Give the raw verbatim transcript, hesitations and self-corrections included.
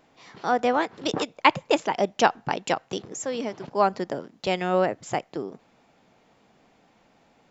oh that one wait it I think there's like a job by job thing so you have to go on to the general website to